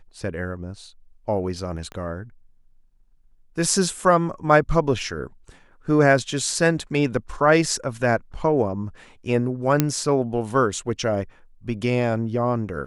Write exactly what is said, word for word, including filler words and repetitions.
said Aramis, always on his guard. "This is from my publisher, who has just sent me the price of that poem in one-syllable verse which I began yonder."